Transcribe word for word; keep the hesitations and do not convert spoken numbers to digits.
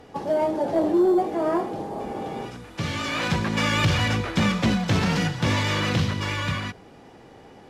แรงขอเชิญที่นี่นะคะ